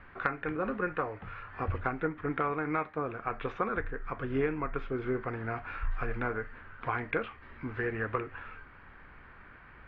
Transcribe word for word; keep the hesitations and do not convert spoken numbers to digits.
Content தானே print ஆகும். அப்போ கண்டென்ட் பிரிண்ட் ஆகுதுன்னா என்ன அர்த்தம்? இல்லை அட்ரஸ் தானே இருக்குது. அப்போ ஏன்னு மட்டும் ஸ்பெசிஃபை பண்ணிங்கன்னா அது என்னது? Pointer variable.